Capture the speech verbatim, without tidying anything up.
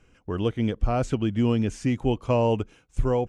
We're looking at possibly doing a sequel called Throw